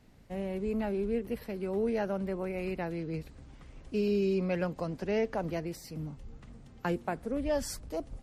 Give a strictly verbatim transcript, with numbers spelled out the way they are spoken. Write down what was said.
Eh, vine a vivir, dije yo, uy, ¿a dónde voy a ir a vivir? Y me lo encontré cambiadísimo. Hay patrullas que